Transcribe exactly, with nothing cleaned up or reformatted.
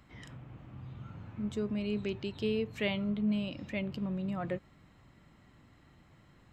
जो मेरी बेटी के फ्रेंड ने फ्रेंड की मम्मी ने ऑर्डर